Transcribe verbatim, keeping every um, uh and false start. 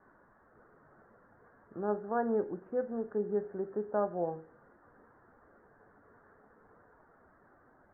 Название учебника «Если ты того».